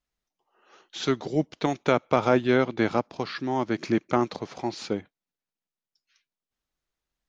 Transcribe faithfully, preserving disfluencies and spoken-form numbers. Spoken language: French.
Ce groupe tenta par ailleurs des rapprochements avec les peintres français.